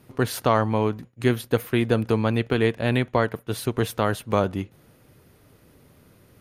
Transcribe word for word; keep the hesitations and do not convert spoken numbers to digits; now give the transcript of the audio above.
Superstar mode gives the freedom to manipulate any part of the superstar's body.